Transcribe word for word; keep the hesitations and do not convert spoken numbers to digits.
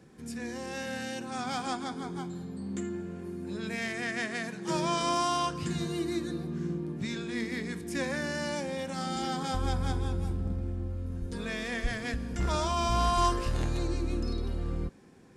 Let our King be lifted up. Let our